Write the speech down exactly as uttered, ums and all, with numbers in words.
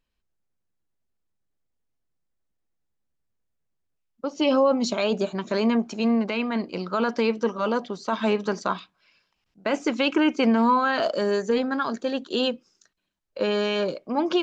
بصي، هو مش عادي، احنا خلينا متفقين ان دايما الغلط هيفضل غلط والصح هيفضل صح. بس فكرة ان هو آه، زي ما انا قلتلك ايه، آه، ممكن